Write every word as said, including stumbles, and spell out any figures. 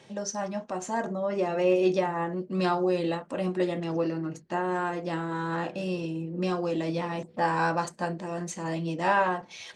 Los años pasar, ¿no? Ya ve, ya mi abuela, por ejemplo, ya mi abuelo no está, ya eh, mi abuela ya está bastante avanzada en edad.